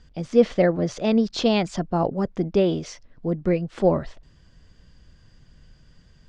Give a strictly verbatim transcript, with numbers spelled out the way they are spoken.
as if there was any chance about what the days would bring forth.